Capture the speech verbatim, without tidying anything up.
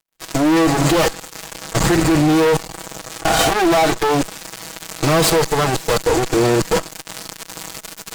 and we were able to get a pretty good meal, a whole lot of things, and all sorts of other stuff that we can learn from.